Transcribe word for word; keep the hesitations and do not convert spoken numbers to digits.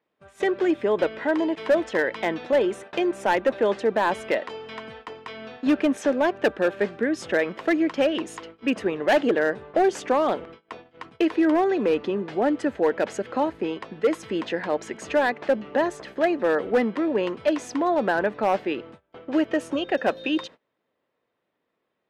Simply fill the permanent filter and place inside the filter basket. You can select the perfect brew strength for your taste, between regular or strong. If you're only making one to four cups of coffee, this feature helps extract the best flavor when brewing a small amount of coffee. With the Sneak a Cup feature,